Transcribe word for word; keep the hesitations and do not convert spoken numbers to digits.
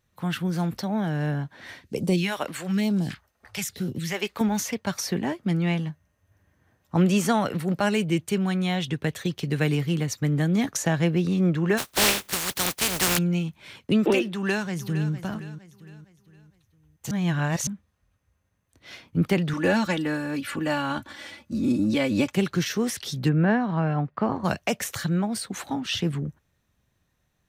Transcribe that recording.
quand je vous entends. Euh... D'ailleurs, vous-même, qu'est-ce que vous avez commencé par cela, Emmanuel ? En me disant, vous me parlez des témoignages de Patrick et de Valérie la semaine dernière, que ça a réveillé une douleur que vous tentez de dominer. Une telle oui. douleur, elle se domine pas. Une telle douleur, elle, euh, il faut la, il y a, il y a quelque chose qui demeure euh, encore extrêmement souffrant chez vous.